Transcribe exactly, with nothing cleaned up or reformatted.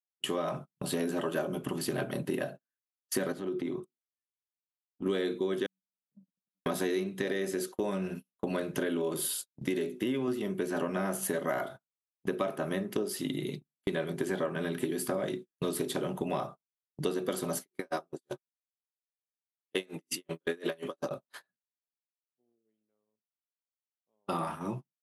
a, no sé, desarrollarme profesionalmente ya sea resolutivo. Luego ya más hay de intereses con, como entre los directivos y empezaron a cerrar departamentos y finalmente cerraron en el que yo estaba y nos echaron como a doce personas que quedamos en diciembre del año pasado. Uy, no. Oh, Ajá.